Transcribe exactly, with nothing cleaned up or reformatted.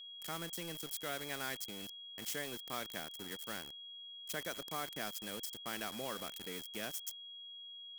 commenting and subscribing on iTunes, and sharing this podcast with your friends. Check out the podcast notes to find out more about today's guests.